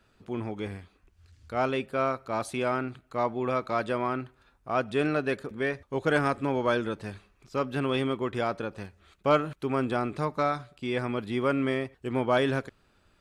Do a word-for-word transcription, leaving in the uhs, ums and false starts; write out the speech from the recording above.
पूर्ण हो गए हैं। का लइका, का सियान, का बूढ़ा, का जवान, आज जेन ल देखबे ओकरे हाथ में मोबाइल रहते, सब जन वही में गोठियात रहते। पर तुमन जानथो का कि ये हमर जीवन में ये मोबाइल है